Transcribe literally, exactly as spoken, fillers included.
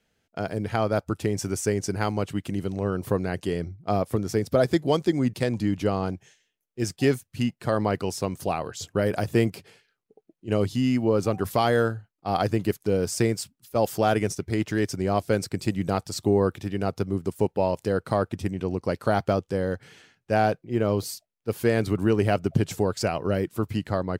uh, and how that pertains to the Saints and how much we can even learn from that game uh, from the Saints. But I think one thing we can do, John, is give Pete Carmichael some flowers, right? I think, you know, he was under fire. Uh, I think if the Saints fell flat against the Patriots and the offense continued not to score, continued not to move the football, if Derek Carr continued to look like crap out there, that, you know, the fans would really have the pitchforks out, right, for Pete Carmichael